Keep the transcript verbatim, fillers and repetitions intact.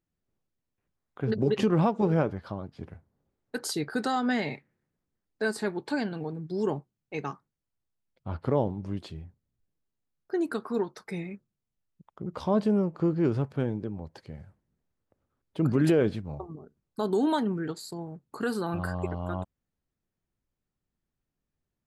그래서 근데 우리, 목줄을 하고 해야 돼, 강아지를. 그치. 그 다음에 내가 제일 못하겠는 거는 물어, 애가. 아, 그럼 물지. 그니까 그걸 어떻게 해? 근데 강아지는 그게 의사표현인데 뭐 어떻게 해. 좀 그치. 물려야지 뭐. 잠깐만. 나 너무 많이 물렸어. 그래서 나는 그게 약간 아,